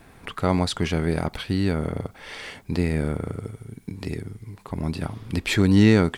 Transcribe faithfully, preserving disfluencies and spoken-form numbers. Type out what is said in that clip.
En tout cas, moi, ce que j'avais appris euh, des, euh, des, comment dire, des pionniers euh,